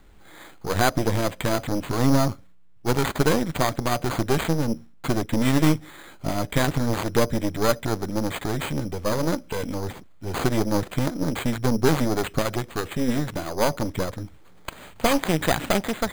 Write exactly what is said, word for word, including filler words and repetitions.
We're happy to have Catherine Farina with us today to talk about this addition to the community. Uh, Catherine is the Deputy Director of Administration and Development at North, the City of North Canton, and she's been busy with this project for a few years now. Welcome, Catherine. Thank you, Jeff. Thank you for